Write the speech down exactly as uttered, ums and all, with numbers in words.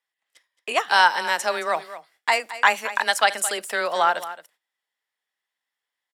Yeah. Uh, and that's how we roll. I, I, and that's why I can sleep through a lot of